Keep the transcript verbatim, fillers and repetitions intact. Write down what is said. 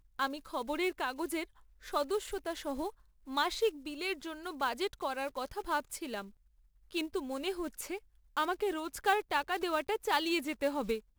আমি খবরের কাগজের সদস্যতা সহ মাসিক বিলের জন্য বাজেট করার কথা ভাবছিলাম, কিন্তু মনে হচ্ছে আমাকে রোজকার টাকা দেওয়াটা চালিয়ে যেতে হবে।